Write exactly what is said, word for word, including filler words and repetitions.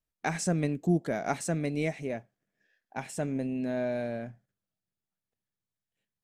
احسن من كوكا، احسن من يحيى، احسن من آه،